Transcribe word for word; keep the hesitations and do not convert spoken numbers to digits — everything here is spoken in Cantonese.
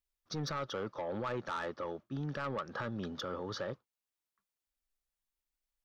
尖沙咀廣威大道邊間雲吞麵最好食？